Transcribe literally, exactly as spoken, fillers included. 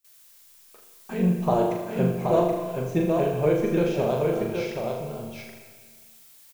Ein Park, ein Park sind ein häufiger Schaden an